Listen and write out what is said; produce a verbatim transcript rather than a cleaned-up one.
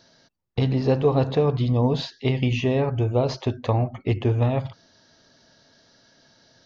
Et les adorateurs d'Innos érigèrent de vastes temples et devinrent